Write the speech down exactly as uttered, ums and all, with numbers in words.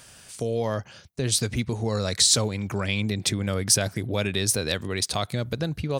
for, there's the people who are like so ingrained into know exactly what it is that everybody's talking about, but then people